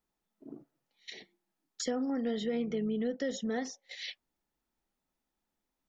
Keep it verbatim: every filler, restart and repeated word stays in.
Son unos veinte minutos más